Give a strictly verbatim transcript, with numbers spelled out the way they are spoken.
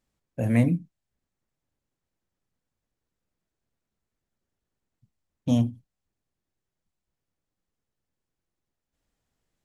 فاهماني؟ مم.